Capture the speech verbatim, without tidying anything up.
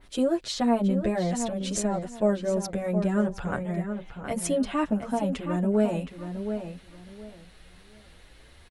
She looked shy and embarrassed when she saw the four girls bearing down upon her, and seemed half inclined to run away.